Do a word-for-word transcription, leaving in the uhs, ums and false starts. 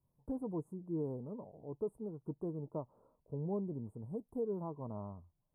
옆에서 보시기에는 어떻습니까? 그때 그러니까 공무원들이 무슨 해태를 하거나